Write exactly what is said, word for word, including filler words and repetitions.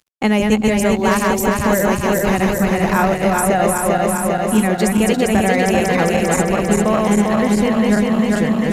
And I and, think and there's I a lack of support, like you kind of pointed out. So, so, so, you know, just getting a better idea of how we support people and understand